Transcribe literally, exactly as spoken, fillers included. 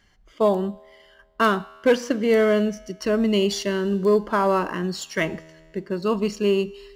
phone are perseverance, determination, willpower and strength, because obviously